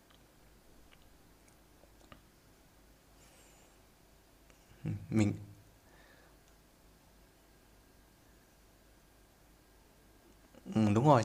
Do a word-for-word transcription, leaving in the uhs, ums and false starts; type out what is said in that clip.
Mình ừ, đúng rồi.